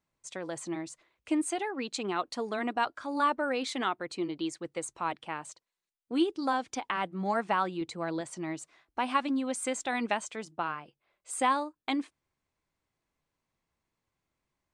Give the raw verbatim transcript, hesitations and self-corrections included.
Listeners, consider reaching out to learn about collaboration opportunities with this podcast. We'd love to add more value to our listeners by having you assist our investors buy, sell, and